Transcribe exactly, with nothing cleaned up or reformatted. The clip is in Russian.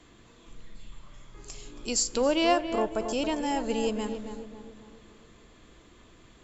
история про потерянное время